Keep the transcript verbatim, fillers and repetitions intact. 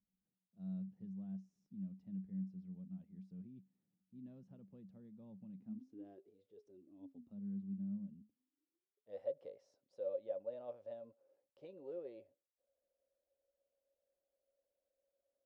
uh, his last, you know, ten appearances or whatnot here. So he, he knows how to play target golf when it comes to that. He's just an awful putter, as we know, and a head case. So, yeah, I'm laying off of him. King Louis,